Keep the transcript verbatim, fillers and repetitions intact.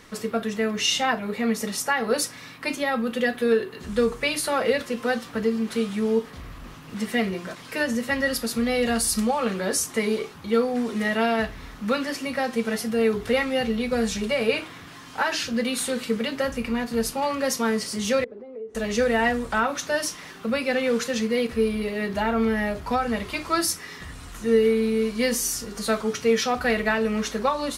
Taip pat uždėjau Shadow Chemistry Stylus, kad jie abu turėtų daug peiso ir taip pat padidinti jų defendingą. Kitas defenderis pas mane yra Smallingas, tai jau nėra Bundesliga, tai prasideda jau Premier lygos žaidėjai. Aš darysiu hybridą, tai kai matote Smallingas, man jis žiauriai patinka, jis yra žiauriai aukštas, labai gerai aukšti žaidėjai, kai darome corner kickus, tai jis tiesiog aukštai šoka ir gali mušti golus.